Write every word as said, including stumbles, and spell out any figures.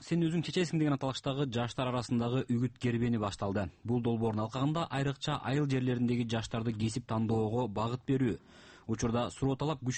Сен өзүң чечесиң деген аталыштагы жаштар арасындагы үгүт кербени башталды. Бул долбоордун алкагында айрыкча айыл жерлериндеги жаштарды кесип тандоого багыт берүү. Учурда суроо талап күч